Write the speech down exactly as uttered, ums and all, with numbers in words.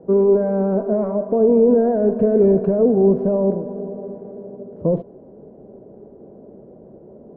إنا أعطيناك الكوثر